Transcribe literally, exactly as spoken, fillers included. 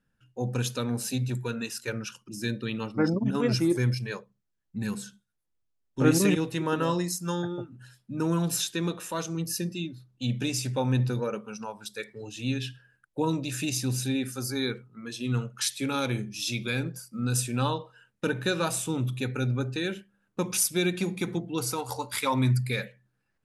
ou para estar num sítio quando nem sequer nos representam e nós nos, não nos revemos nele, neles. Por para isso, em última análise, não, não é um sistema que faz muito sentido. E principalmente agora com as novas tecnologias, quão difícil seria fazer, imagina, um questionário gigante, nacional, para cada assunto que é para debater, para perceber aquilo que a população realmente quer.